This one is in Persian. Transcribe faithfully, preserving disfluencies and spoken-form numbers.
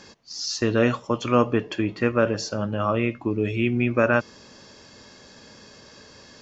صدای خود را به توییتر و رسانه‌های گروهی میبرد